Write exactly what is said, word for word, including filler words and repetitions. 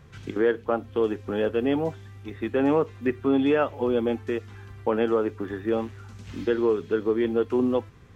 y ver cuánto disponibilidad tenemos, y si tenemos disponibilidad, obviamente ponerlo a disposición del, del gobierno de turno